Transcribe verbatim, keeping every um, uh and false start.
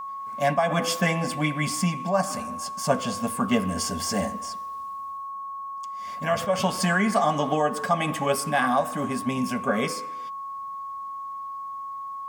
and by which things we receive blessings, such as the forgiveness of sins. In our special series on the Lord's coming to us now through his means of grace,